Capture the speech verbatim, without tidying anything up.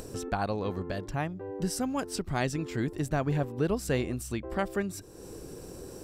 this battle over bedtime? The somewhat surprising truth is that we have little say in sleep preference